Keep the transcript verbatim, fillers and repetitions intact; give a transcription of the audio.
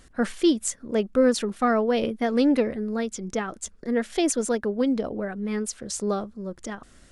Her feet like birds from far away that linger in light and doubt, and her face was like a window where a man's first love looked out.